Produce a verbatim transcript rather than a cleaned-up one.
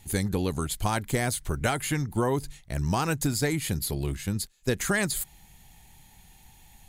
Thing delivers podcast production, growth, and monetization solutions that transform